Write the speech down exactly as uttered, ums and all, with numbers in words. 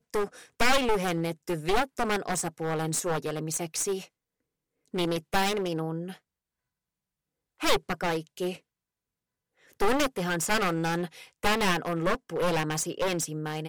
tai lyhennetty viattoman osapuolen suojelemiseksi, nimittäin minun. Heippa kaikki! Tunnettehan sanonnan, tänään on loppuelämäsi ensimmäinen